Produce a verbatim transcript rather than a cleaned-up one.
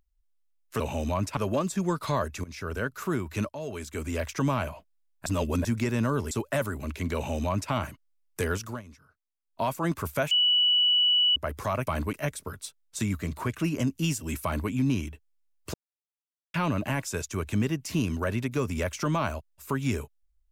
For the home on time, the ones who work hard to ensure their crew can always go the extra mile, and the ones who get in early so everyone can go home on time. There's Grainger, offering professional by product find with experts, so you can quickly and easily find what you need. Plus, count on access to a committed team ready to go the extra mile for you.